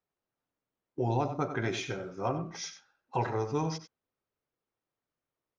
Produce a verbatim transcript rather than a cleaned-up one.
Olot va créixer, doncs, als redós